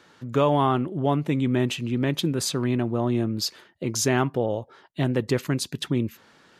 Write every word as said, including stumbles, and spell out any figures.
go on one thing you mentioned. You mentioned the Serena Williams example and the difference between